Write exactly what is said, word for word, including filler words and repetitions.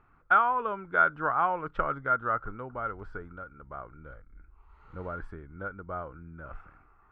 all of them got dropped. All the charges got dropped because nobody would say nothing about nothing. Nobody said nothing about nothing.